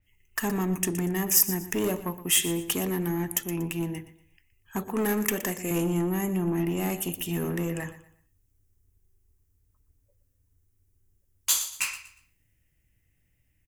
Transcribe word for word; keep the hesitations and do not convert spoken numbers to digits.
kama mtu binafsi na pia kwa kushirikiana na watu wengine. Hakuna mtu atakayenyang'anywa mali yake kiholela.